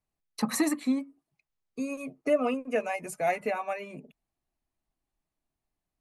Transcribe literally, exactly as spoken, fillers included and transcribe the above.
直接聞いてもいいんじゃないですか？相手あまり